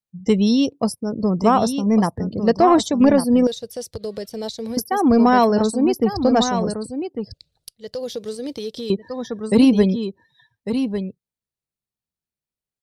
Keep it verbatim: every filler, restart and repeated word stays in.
дві основ... ну, два дві основні основ... напрямки. Для того, щоб ми розуміли, що це сподобається нашим гостям, ми мали розуміти, хто наші гості. Для того, щоб розуміти, який рівень, рівень